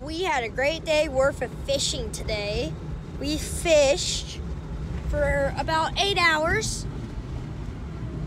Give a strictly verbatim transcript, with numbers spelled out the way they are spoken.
We had a great day worth of fishing today. We fished for about eight hours.